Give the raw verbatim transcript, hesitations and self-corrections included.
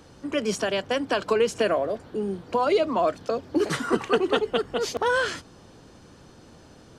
Sempre di stare attenta al colesterolo. Poi è morto. Ah.